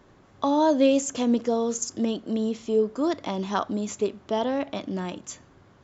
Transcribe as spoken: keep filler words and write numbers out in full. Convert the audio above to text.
All these chemicals make me feel good and help me sleep better at night